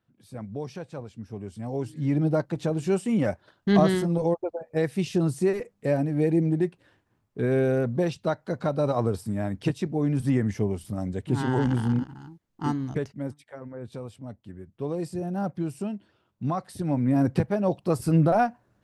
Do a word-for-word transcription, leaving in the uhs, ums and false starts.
sen boşa çalışmış oluyorsun. Yani o yirmi dakika çalışıyorsun ya, Hı hı. aslında orada da efficiency, yani verimlilik beş dakika kadar alırsın yani. Keçi boynuzu yemiş olursun ancak. Keçi boynuzun Ha, anladım. pekmez çıkarmaya çalışmak gibi. Dolayısıyla ne yapıyorsun? Maksimum, yani tepe noktasında